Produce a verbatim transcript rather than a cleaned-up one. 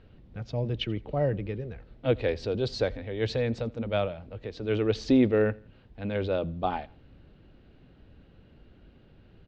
That's all that you're required to get in there. Okay, so just a second here. You're saying something about a, okay, so there's a receiver and there's a byte.